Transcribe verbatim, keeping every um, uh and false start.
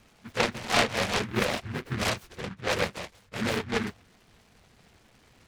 Because I, uh, yeah, looking after them, whatever. And they, they,